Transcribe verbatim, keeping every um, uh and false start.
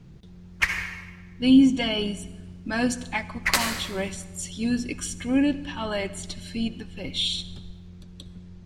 These days, most aquaculturists use extruded pellets to feed the fish.